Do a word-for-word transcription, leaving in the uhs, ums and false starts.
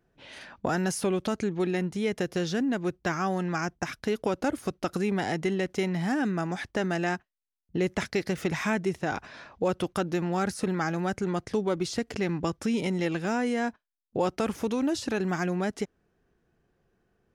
وأن السلطات البولندية تتجنب التعاون مع التحقيق وترفض تقديم أدلة هامة محتملة للتحقيق في الحادثة، وتقدم وارسو المعلومات المطلوبة بشكل بطيء للغاية وترفض نشر المعلومات